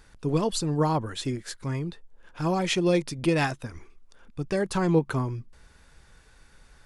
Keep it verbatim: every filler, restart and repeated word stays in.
"The whelps and robbers," he exclaimed. "How I should like to get at them! But their time will come."